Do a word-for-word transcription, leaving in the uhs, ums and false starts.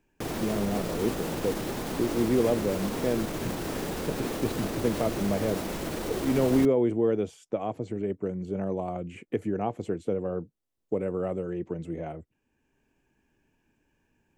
No, not about April, but we, we do love them. And just the thing popped in my head. You know, we always wear this the officers' aprons in our lodge. If you're an officer, instead of our whatever other aprons we have.